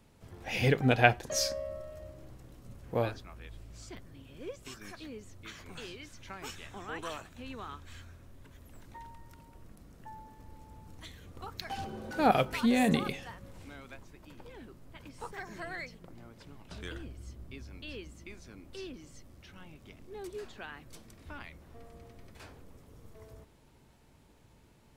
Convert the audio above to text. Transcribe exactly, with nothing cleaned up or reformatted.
I hate it when that happens. Well, that's not it. Certainly is. Isn't. Is. Is. Is. Try again. All right. Hold on. Here you are. Ah, a piano. No, that's the E. No, that is Booker, hurry. No, it's not. Here. It is. Isn't. Is. Isn't. Is. Try again. No, you try. Fine.